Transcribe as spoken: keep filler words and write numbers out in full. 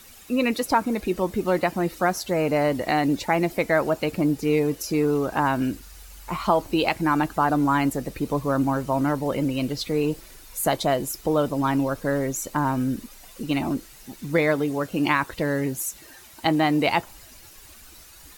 you know, just talking to people, people are definitely frustrated and trying to figure out what they can do to um, help the economic bottom lines of the people who are more vulnerable in the industry, such as below the line workers, um, you know, rarely working actors, and then the